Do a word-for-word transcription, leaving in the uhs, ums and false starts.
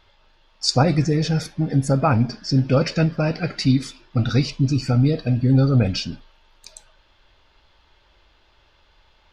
Zwei Gesellschaften im Verband sind deutschlandweit aktiv und richten sich vermehrt an jüngere Menschen.